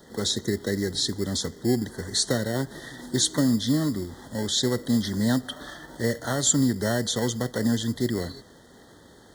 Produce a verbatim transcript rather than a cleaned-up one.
a Secretaria de Segurança Pública estará expandindo o seu atendimento é, às unidades, aos batalhões do interior.